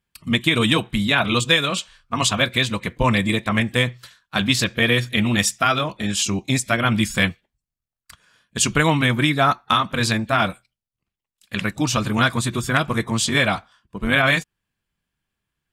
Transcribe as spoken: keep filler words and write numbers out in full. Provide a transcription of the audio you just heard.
me quiero yo pillar los dedos, vamos a ver qué es lo que pone directamente Alvise Pérez en un estado en su Instagram. Dice: el Supremo me obliga a presentar el recurso al Tribunal Constitucional porque considera por primera vez